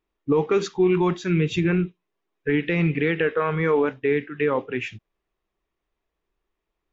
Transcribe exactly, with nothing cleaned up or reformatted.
Local school boards in Michigan retain great autonomy over day-to-day operations.